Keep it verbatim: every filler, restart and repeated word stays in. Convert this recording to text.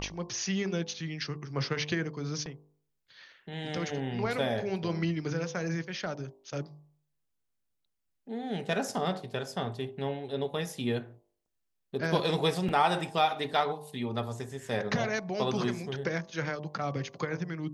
tinha uma piscina, tinha uma churrasqueira, coisas assim. Hum, então, tipo, não era certo. um condomínio, mas era essa área fechada, sabe? Hum, interessante, interessante. Não, eu não conhecia. Eu, é. eu não conheço nada de, de Cabo Frio, dá pra ser sincero, Cara, né? é bom Falando porque é muito isso, perto de Arraial do Cabo, é tipo quarenta minutos.